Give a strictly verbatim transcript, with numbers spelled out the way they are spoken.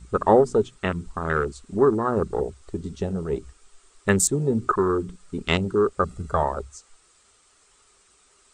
but all such empires were liable to degenerate, and soon incurred the anger of the gods.